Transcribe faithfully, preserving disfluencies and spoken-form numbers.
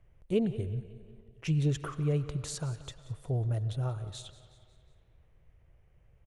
In him, Jesus created sight before men's eyes.